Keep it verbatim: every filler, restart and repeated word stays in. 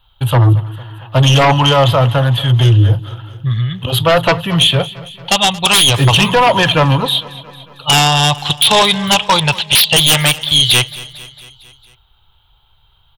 E, tamam. Hani yağmur yağarsa alternatifi belli. Hı hı. Burası bayağı tatlıymış ya. Tamam, burayı yapalım. Etkinlikte ne yapmayı planlıyorsunuz? Aa, kutu oyunlar oynatıp işte yemek yiyecek.